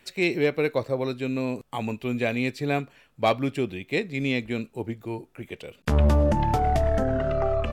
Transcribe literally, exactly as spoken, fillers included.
আজকে এ ব্যাপারে কথা বলার জন্য আমন্ত্রণ জানিয়েছিলাম বাবলু চৌধুরীকে, যিনি একজন অভিজ্ঞ ক্রিকেটার।